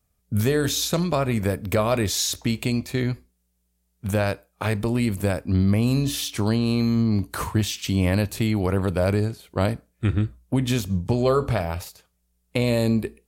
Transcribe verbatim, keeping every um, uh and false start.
there's somebody that God is speaking to that I believe that mainstream Christianity, whatever that is, right, mm-hmm. would just blur past. And